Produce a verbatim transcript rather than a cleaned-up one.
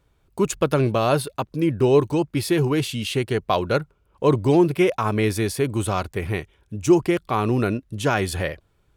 کچھ پتنگ باز اپنی ڈور کو پسے ہوئے شیشے کے پاؤڈر اور گوند کے آمیزے سے گزارتے ہیں جو کہ قانوناً جائز ہے۔